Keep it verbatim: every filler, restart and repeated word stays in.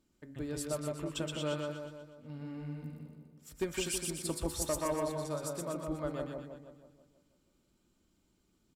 jakby jest dla mnie kluczem, że mm, w tym wszystkim, co powstawało związane z tym albumem,